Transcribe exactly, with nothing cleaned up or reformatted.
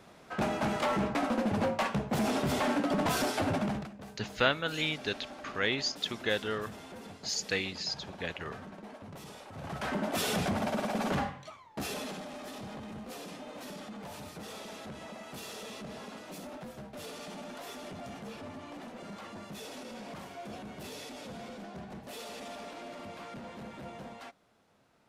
The family that prays together stays together.